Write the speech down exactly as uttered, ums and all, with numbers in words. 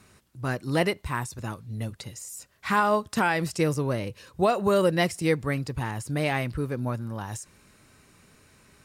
but let it pass without notice. How time steals away. What will the next year bring to pass? May I improve it more than the last?